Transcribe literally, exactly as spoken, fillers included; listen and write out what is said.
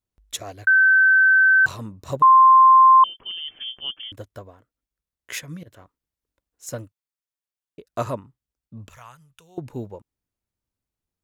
चालक! अहं भवते दत्तवान्, क्षम्यताम्। सङ्केतस्थले अहं भ्रान्तोऽभूवम्।